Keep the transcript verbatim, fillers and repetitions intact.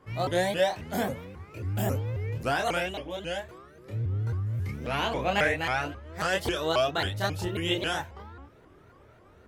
Ok. Giá này nặng luôn đấy. Giá của con này là hai triệu bảy trăm chín mươi nghìn nha.